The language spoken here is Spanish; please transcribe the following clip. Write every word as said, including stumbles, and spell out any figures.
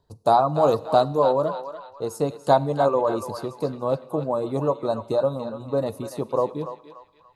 Estaba molestando ahora ese cambio en la globalización que no es como ellos lo plantearon en un beneficio propio,